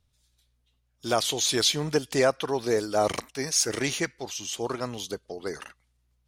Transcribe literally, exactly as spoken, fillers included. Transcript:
La Asociación del Teatro del Arte se rige por sus órganos de poder.